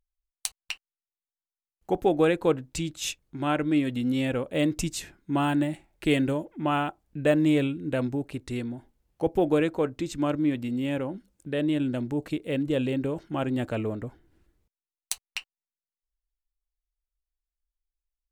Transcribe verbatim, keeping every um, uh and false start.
Kopogore kod tich mar miyo ji nyiero, en tich mane kendo ma Daniel Ndambuki timo? Kopogore kod tich mar miyo ji nyiero, Daniel Ndambuki en jalendo mar nyakalondo.